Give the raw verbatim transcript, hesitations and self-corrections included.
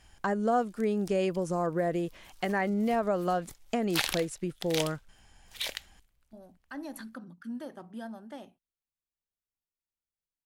I love Green Gables already, and I never loved any place before. 어, 아니야, 잠깐만. 근데 나 미안한데